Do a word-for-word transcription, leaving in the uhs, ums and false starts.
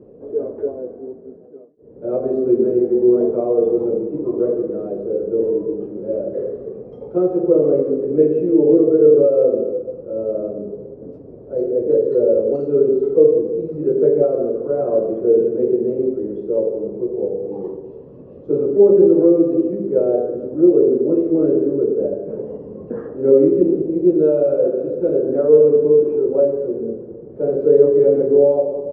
And obviously, many of you going to college or something, people recognize that ability that you have. Consequently, it makes you a little bit of a, um, I, I guess, uh, one of those folks that's easy to pick out in the crowd because you make a name for yourself on the football field. So the fork in the road that you've got is really, what do you want to do with that? You know, you can you can uh, just kind of narrowly focus your life and kind of say, okay, I'm going to go off